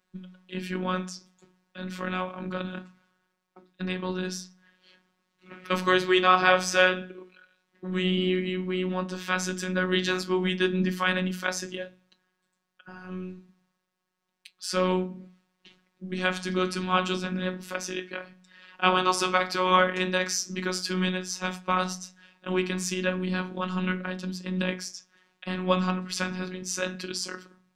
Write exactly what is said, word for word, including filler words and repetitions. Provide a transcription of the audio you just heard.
if you want. And for now, I'm gonna enable this. Of course, we now have said we we want the facets in the regions, but we didn't define any facet yet. Um, so we have to go to modules and enable facet A P I. I went also back to our index because two minutes have passed, and we can see that we have one hundred items indexed and one hundred percent has been sent to the server.